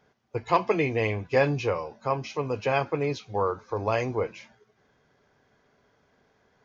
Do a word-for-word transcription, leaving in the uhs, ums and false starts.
The company name Genjo comes from the Japanese word for language.